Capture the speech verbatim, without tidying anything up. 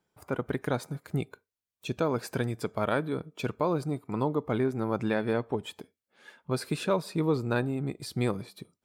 автора прекрасных книг. Читал их страницы по радио, черпал из них много полезного для авиапочты. Восхищался его знаниями и смелостью.